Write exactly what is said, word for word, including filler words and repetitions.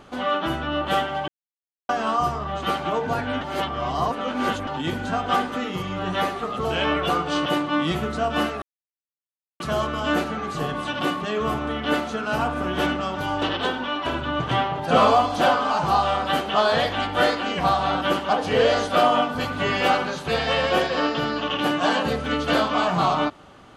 You can tell my, tell my fingertips, they won't be reaching out for you no more. Don't tell my heart, my achy breaky heart, I just don't think you understand. And if you tell my heart,